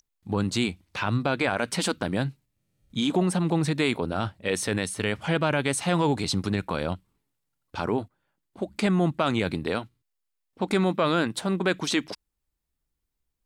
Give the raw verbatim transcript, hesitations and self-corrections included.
뭔지 단박에 알아채셨다면 이공삼공 세대이거나 에스엔에스를 활발하게 사용하고 계신 분일 거예요. 바로 포켓몬빵 이야기인데요. 포켓몬빵은 천구백구십구